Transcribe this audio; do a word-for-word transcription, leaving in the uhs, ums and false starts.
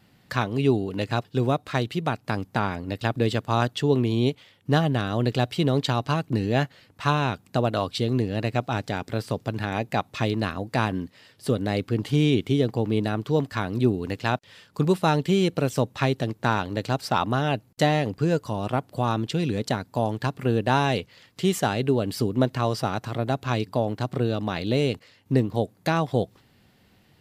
ขังอยู่นะครับหรือว่าภัยพิบัติต่างๆนะครับโดยเฉพาะช่วงนี้หน้าหนาวนะครับพี่น้องชาวภาคเหนือภาคตะวันออกเฉียงเหนือนะครับอาจจะประสบปัญหากับภัยหนาวกันส่วนในพื้นที่ที่ยังคงมีน้ำท่วมขังอยู่นะครับคุณผู้ฟังที่ประสบภัยต่างๆนะครับสามารถแจ้งเพื่อขอรับความช่วยเหลือจากกองทัพเรือได้ที่สายด่วนศูนย์บรรเทาสาธารณภัยกองทัพเรือหมายเลขหนึ่งหกเก้าหก